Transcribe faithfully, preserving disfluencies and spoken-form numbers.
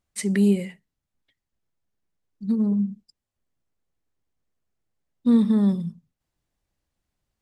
से भी है। हम्म। हम्म। हम्म।